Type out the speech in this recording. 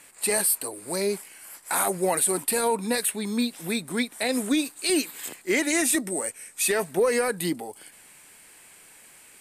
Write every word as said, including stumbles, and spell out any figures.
just the way I want it. So until next we meet, we greet, and we eat, it is your boy, Chef Boyardee.